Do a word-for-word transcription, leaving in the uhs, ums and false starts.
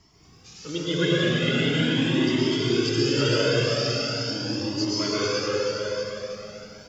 I mean, even if